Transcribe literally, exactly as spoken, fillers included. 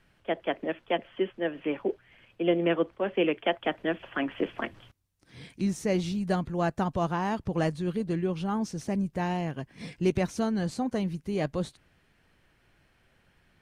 quatre quatre neuf, quatre six neuf zéro et le numéro de poste est le quatre quatre neuf, cinq six cinq. Il s'agit d'emplois temporaires pour la durée de l'urgence sanitaire. Les personnes sont invitées à postuler